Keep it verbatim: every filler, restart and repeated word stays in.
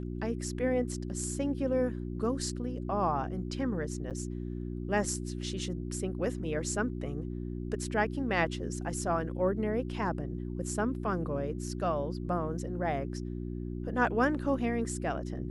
I experienced a singular, ghostly awe and timorousness, lest she should sink with me or something, but striking matches, I saw an ordinary cabin with some fungoids, skulls, bones, and rags, but not one cohering skeleton.